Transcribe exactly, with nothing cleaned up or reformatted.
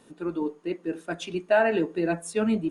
introdotte per facilitare le operazioni di